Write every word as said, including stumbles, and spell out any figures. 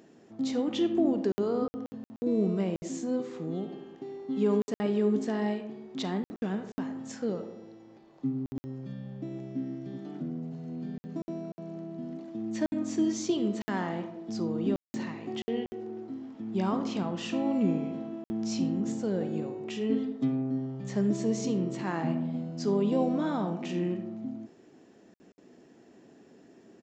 求之不得，寤寐思服，悠哉悠哉，辗转反侧。参差荇菜，左右采之，窈窕淑女，琴瑟友之。参差荇菜，左右芼之。